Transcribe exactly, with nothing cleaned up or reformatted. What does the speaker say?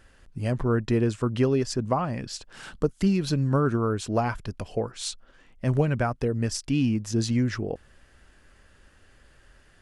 The emperor did as Virgilius advised, but thieves and murderers laughed at the horse, and went about their misdeeds as usual.